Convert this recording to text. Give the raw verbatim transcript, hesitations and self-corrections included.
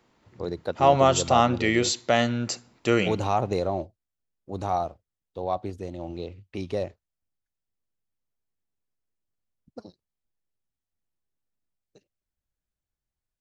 कोई दिक्कत How नहीं है, much तुझे बाद time में do दे you दियो। spend doing? उधार दे रहा हूँ, उधार तो वापिस देने होंगे, ठीक है।